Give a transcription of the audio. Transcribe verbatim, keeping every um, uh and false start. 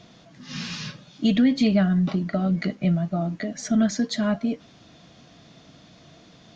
I due giganti Gog e Magog sono associati